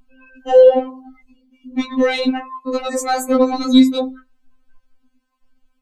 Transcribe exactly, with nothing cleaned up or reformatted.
Big brain, con las más de los listos.